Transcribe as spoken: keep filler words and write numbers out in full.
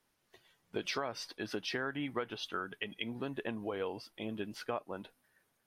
The Trust is a charity registered in England and Wales and in Scotland.